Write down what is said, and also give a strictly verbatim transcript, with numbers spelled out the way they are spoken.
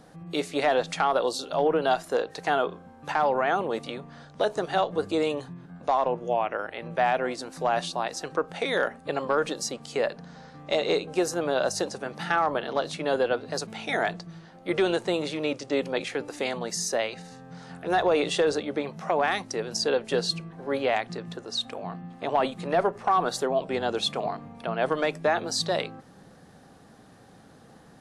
If you had a child that was old enough to, to kind of pal around with you, let them help with getting bottled water and batteries and flashlights, and prepare an emergency kit. And it gives them a, a sense of empowerment and lets you know that as a parent, you're doing the things you need to do to make sure the family's safe. And that way it shows that you're being proactive instead of just reactive to the storm. And while you can never promise there won't be another storm, don't ever make that mistake.